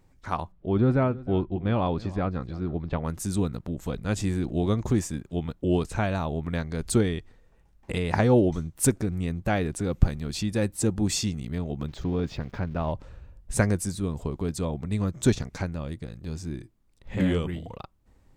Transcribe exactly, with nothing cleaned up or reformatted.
好，我就这样，我我没有啦，我其实要讲就是我们讲完制作人的部分，那其实我跟 Chris， 我们我猜啦，我们两个最，诶、欸，还有我们这个年代的这个朋友，其实在这部戏里面，我们除了想看到三个制作人回归之外，我们另外最想看到一个人就是绿恶魔啦。